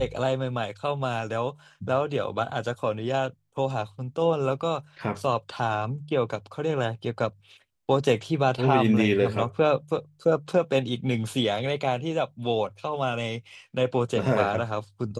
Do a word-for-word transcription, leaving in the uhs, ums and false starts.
กอะไรใหม่ๆเข้ามาแล้วแล้วเดี๋ยวบัสอาจจะขออนุญาตโทรหาคุณต้นแล้วก็ครับสอบถามเกี่ยวกับเขาเรียกอะไรเกี่ยวกับโปรเจกต์ที่บัสโอ้ยิทำนอะไรอย่างเงี้ยครับดีเลยครับเนาะเพื่อเพื่อเพื่อเพื่อเป็นอีกหนึ่งเสียงในการที่จะโหวตเข้ามาในในโปรเจกได้ต์บัสครับนะครับคุณ